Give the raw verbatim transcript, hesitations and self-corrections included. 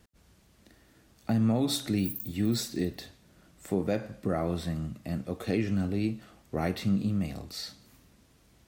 I mostly used it for web browsing and occasionally writing emails.